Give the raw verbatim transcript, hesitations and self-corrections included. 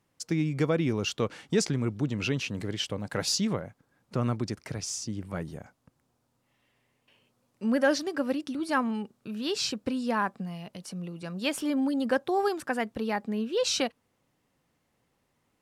ты и говорила, что если мы будем женщине говорить, что она красивая, то она будет красивая. Мы должны говорить людям вещи приятные этим людям. Если мы не готовы им сказать приятные вещи,